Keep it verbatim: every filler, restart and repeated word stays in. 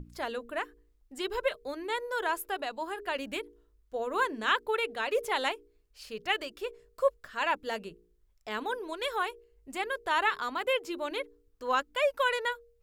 চালকরা যেভাবে অন্যান্য রাস্তা ব্যবহারকারীদের পরোয়া না করে গাড়ি চালায় সেটা দেখে খুব খারাপ লাগে। এমন মনে হয় যেন তারা আমাদের জীবনের তোয়াক্কাই করে না।